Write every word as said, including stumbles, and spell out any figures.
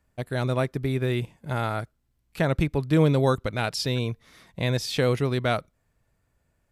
background. They like to be the uh, kind of people doing the work but not seen. And this show is really about